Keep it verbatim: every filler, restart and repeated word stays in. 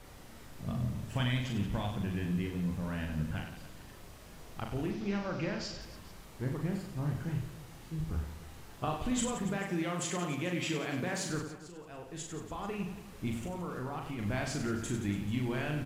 uh, financially profited in dealing with Iran in the past. I believe we have our guest. We have our guest? All right, great. Super. Uh, please welcome back to the Armstrong and Getty Show, Ambassador Faisal El-Istrabadi, the former Iraqi ambassador to the U N.